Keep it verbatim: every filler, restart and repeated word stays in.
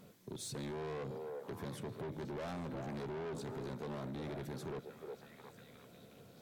O senhor defensor Pouco Eduardo, generoso, representando uma amiga defensora